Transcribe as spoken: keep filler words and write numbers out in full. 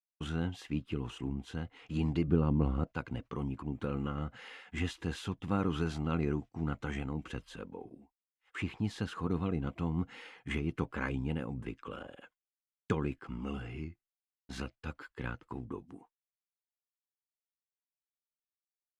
svítilo slunce, jindy byla mlha tak neproniknutelná, že jste sotva rozeznali ruku nataženou před sebou. Všichni se shodovali na tom, že je to krajně neobvyklé. Tolik mlhy za tak krátkou dobu.